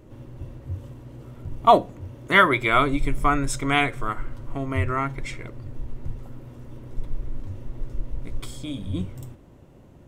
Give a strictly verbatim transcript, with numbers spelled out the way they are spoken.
Oh, there we go. You can find the schematic for a homemade rocket ship. The key.